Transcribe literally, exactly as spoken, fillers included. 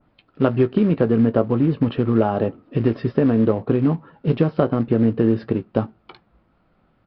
La biochimica del metabolismo cellulare e del sistema endocrino è già stata ampiamente descritta.